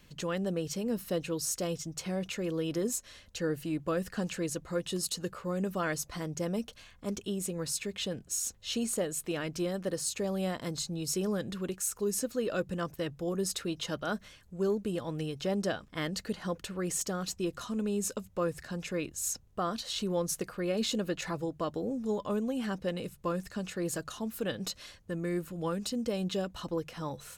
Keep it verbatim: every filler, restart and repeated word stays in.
He joined the meeting of federal, state and territory leaders to review both countries' approaches to the coronavirus pandemic and easing restrictions. She says the idea that Australia and New Zealand would exclusively open up their borders to each other will be on the agenda and could help to restart the economies of both countries. But she wants the creation of a travel bubble will only happen if both countries are confident the move won't endanger public health.